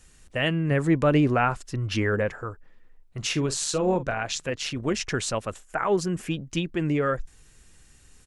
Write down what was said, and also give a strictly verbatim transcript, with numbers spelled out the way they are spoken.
Then everybody laughed and jeered at her, and she was so abashed that she wished herself a thousand feet deep in the earth.